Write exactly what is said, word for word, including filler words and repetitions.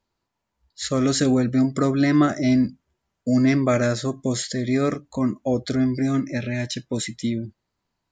Solo se vuelve un problema en un embarazo posterior con otro embrión Rh positivo.